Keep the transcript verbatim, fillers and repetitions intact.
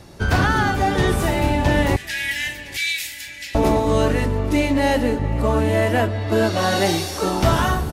ஒரு திணறு கொயரப்பு வரைக்கும்